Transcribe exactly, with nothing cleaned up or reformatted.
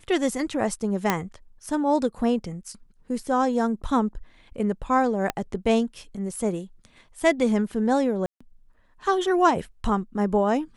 After this interesting event, some old acquaintance, who saw young Pump in the parlor at the bank in the city, said to him familiarly, "How's your wife, Pump, my boy?"